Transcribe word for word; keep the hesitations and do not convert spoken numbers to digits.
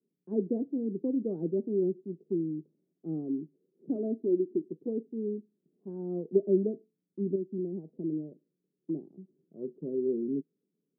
I definitely, before we go, I definitely want you to um, tell us where we can support you, how, and what events you may have coming up now. Okay, well,